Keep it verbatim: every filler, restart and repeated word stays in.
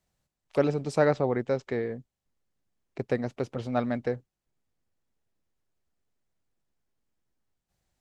¿Cuáles son tus sagas favoritas que, que tengas, pues, personalmente?